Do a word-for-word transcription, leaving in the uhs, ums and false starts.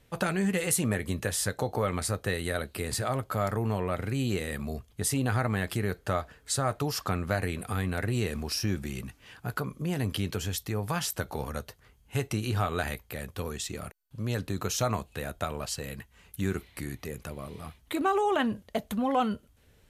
Otan yhden esimerkin tässä kokoelma Sateen jälkeen. Se alkaa runolla Riemu ja siinä Harmaja kirjoittaa saa tuskan värin aina riemu syvin. Aika mielenkiintoisesti on vastakohdat heti ihan lähekkäin toisiaan. Mieltyykö sanottaja tällaiseen jyrkkyyteen tavallaan? Kyllä mä luulen, että mulla on